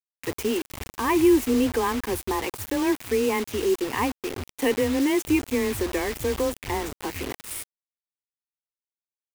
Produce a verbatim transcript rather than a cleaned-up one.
fatigue. I use Uni-Glam Cosmetics Filler-Free Anti-Aging Eye Cream to diminish the appearance of dark circles and puffiness.